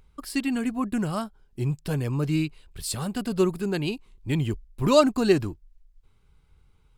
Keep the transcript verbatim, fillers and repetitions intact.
New York city నడిబొడ్డున ఇంత నెమ్మది, ప్రశాంతత దొరుకుతుందని నేను ఎప్పుడూ అనుకోలేదు!